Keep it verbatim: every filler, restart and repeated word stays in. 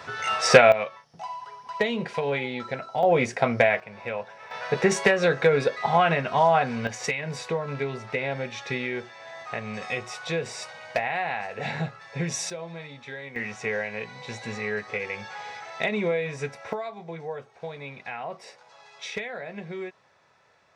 So, thankfully, you can always come back and heal. But this desert goes on and on, and the sandstorm deals damage to you, and it's just bad. There's so many drainers here, and it just is irritating. Anyways, it's probably worth pointing out Charon, who is